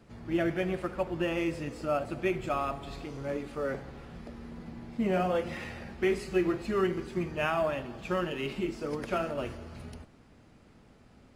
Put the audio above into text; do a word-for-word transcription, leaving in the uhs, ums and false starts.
But yeah, we've been here for a couple days. It's uh, it's a big job, just getting ready for, you know, like basically we're touring between now and eternity. So we're trying to like